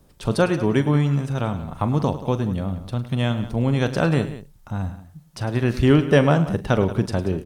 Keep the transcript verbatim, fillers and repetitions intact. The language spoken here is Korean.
저 자리 노리고 있는 사람 아무도 없거든요. 전 그냥 동훈이가 잘릴 아 자리를 비울 때만 대타로 그 자리를